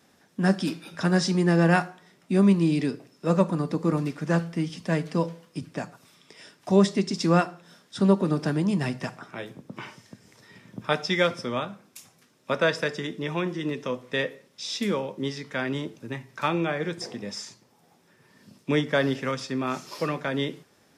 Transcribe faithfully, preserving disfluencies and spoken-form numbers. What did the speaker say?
泣き悲しみながら黄泉にいる我が子のところに下っていきたいと言った。こうして父はその子のために泣いた。はい、はちがつは私たち日本人にとって死を身近に、ね、考える月です。むいかに広島、ここのかに